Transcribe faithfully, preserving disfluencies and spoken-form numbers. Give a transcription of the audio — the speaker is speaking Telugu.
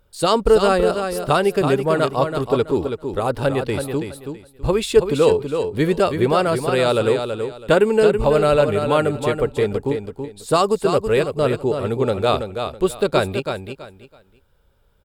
సాంప్రదాయ, స్థానిక నిర్మాణ ఆకృతులకు ప్రాధాన్యత ఇస్తూ భవిష్యత్తులో వివిధ విమానాశ్రయాలలో టెర్మినల్ భవనాల నిర్మాణం చేపట్టేందుకు సాగుతున్న ప్రయత్నాలకు అనుగుణంగా పుస్తకాన్ని